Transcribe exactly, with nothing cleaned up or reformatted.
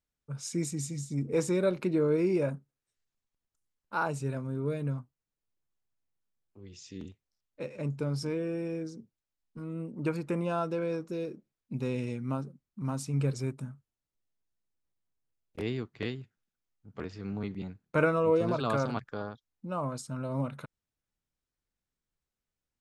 Sí, sí, sí, sí. Ese era el que yo veía. Ah, ese era muy bueno. Uy, sí. E- Entonces, mm, yo sí tenía D V D de, de más, Mazinger Z, Ok, ok. Me parece muy bien. pero no lo voy a Entonces la vas a marcar. marcar. No, esto no lo voy a marcar.